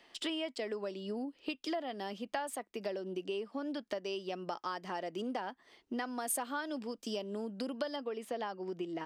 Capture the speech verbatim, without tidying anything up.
ರಾಷ್ಟ್ರೀಯ ಚಳುವಳಿಯು ಹಿಟ್ಲರನ ಹಿತಾಸಕ್ತಿಗಳೊಂದಿಗೆ ಹೊಂದುತ್ತದೆ ಎಂಬ ಆಧಾರದಿಂದ ನಮ್ಮ ಸಹಾನುಭೂತಿಯನ್ನು ದುರ್ಬಲಗೊಳಿಸಲಾಗುವುದಿಲ್ಲ.